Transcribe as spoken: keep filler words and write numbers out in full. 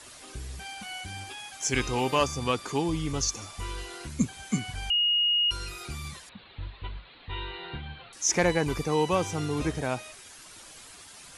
するとおばあさんはこう言いました。力が抜けたおばあさんの腕から